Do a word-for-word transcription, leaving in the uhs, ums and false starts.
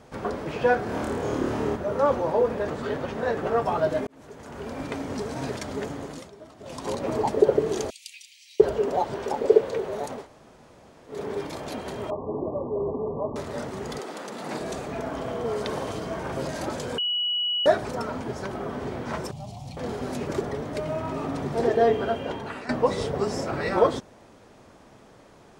الشرق جربوا اهو، انت مش مالك جربوا على ده. انا دايما افتح. بص بص هيعرف.